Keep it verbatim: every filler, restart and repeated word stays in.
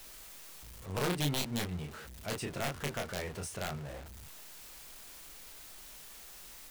Вроде не дневник, а тетрадка какая-то странная.